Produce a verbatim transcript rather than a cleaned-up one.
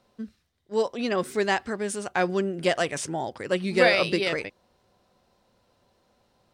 Well, you know, for that purposes, I wouldn't get like a small crate. Like you get right, a big yeah, crate.